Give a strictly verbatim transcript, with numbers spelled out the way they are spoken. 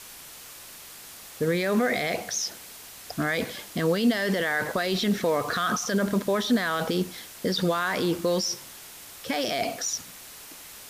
three over x. All right, and we know that our equation for a constant of proportionality is y equals kx.